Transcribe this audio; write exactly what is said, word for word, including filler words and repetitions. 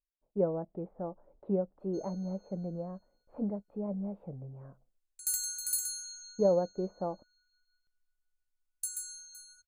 여호와께서 기억지 아니하셨느냐 생각지 아니하셨느냐. 여호와께서